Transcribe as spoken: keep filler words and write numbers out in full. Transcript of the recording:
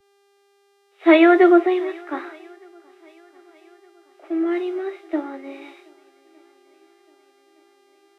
さようでございますか。困りましたわね。